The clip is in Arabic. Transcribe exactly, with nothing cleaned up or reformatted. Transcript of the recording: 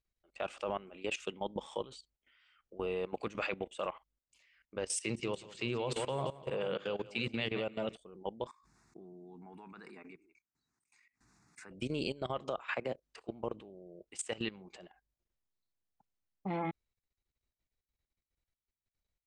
انت عارفه طبعا ملياش في المطبخ خالص، وما كنتش بحبه بصراحه. بس انت وصفتي لي وصفه، آه، غوتي لي دماغي بقى ان انا ادخل المطبخ، والموضوع بدأ يعجبني. فاديني ايه النهارده حاجه تكون برضو السهل الممتنع.